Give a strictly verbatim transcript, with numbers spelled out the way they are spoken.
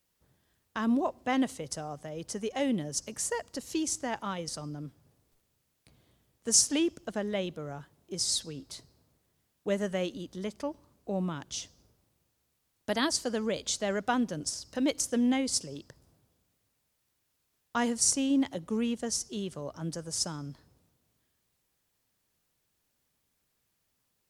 And what benefit are they to the owners except to feast their eyes on them? The sleep of a labourer is sweet, whether they eat little or much. But as for the rich, their abundance permits them no sleep. I have seen a grievous evil under the sun.